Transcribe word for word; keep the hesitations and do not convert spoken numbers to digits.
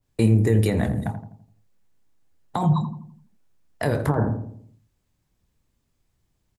indirgenem yani. Ama evet, pardon.